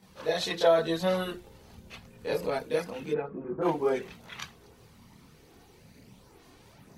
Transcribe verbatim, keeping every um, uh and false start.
That shit y'all just heard, that's gonna, that's gonna get us through the door, but